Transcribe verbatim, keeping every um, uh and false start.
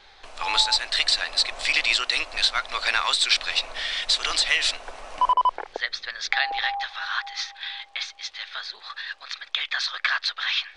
Warum muss das ein Trick sein? Es gibt viele, die so denken. Es wagt nur keiner auszusprechen. Es würde uns helfen. Selbst wenn es kein direkter Verrat ist, es ist der Versuch, uns mit Geld das Rückgrat zu brechen.